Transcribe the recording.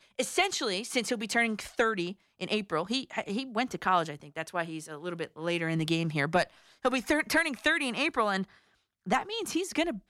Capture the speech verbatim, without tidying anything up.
essentially, since he'll be turning thirty in April, he he went to college, I think. That's why he's a little bit later in the game here. But he'll be thir- turning thirty in April, and that means he's going to